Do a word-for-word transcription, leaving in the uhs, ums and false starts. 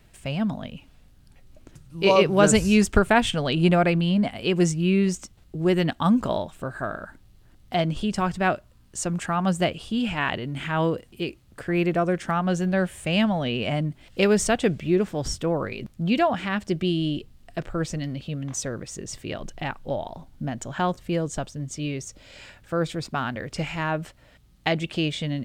family. It, it wasn't used professionally. You know what I mean? It was used with an uncle for her. And he talked about some traumas that he had and how it created other traumas in their family. And it was such a beautiful story. You don't have to be a person in the human services field at all, mental health field, substance use, first responder, to have education and